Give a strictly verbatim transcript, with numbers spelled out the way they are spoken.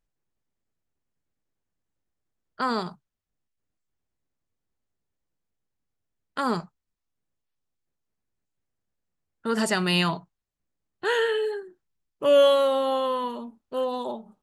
嗯嗯，然后他讲没有。哦哦。